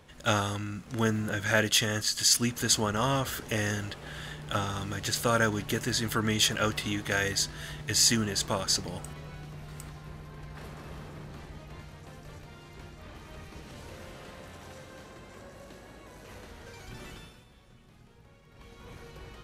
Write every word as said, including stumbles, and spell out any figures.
um, when I've had a chance to sleep this one off, and um, I just thought I would get this information out to you guys as soon as possible.